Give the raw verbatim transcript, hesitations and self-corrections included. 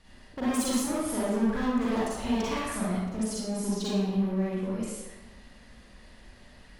But Mister Smith says we're going to have to pay a tax on it, Mister and Missus Jane in a worried voice.